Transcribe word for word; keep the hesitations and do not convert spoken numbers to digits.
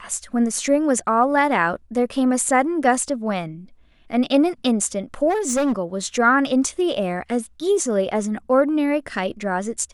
last, when the string was all let out, there came a sudden gust of wind, and in an instant poor Zingle was drawn into the air as easily as an ordinary kite draws its